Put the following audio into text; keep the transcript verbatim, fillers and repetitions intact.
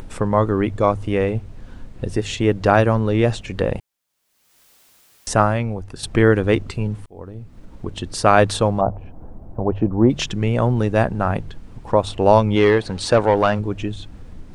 for Marguerite Gauthier, as if she had died only yesterday, sighing with the spirit of eighteen forty, which had sighed so much, and which had reached me only that night, across long years and several languages,